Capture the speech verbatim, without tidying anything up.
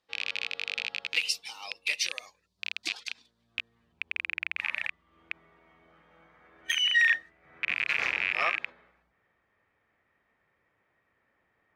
Please, pal, get your own.